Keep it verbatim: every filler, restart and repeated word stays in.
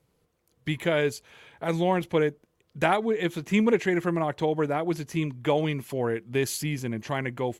Because, as Lawrence put it, that w- if the team would have traded for him in October, that was a team going for it this season and trying to go